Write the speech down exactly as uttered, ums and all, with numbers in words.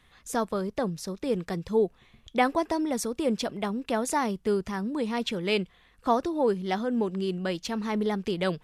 so với tổng số tiền cần thu. Đáng quan tâm là số tiền chậm đóng kéo dài từ tháng mười hai trở lên, khó thu hồi là hơn một nghìn bảy trăm hai mươi lăm tỷ đồng,